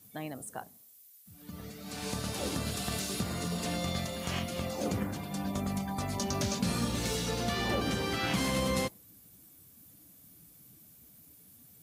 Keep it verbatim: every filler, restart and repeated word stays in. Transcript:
नहीं नमस्कार।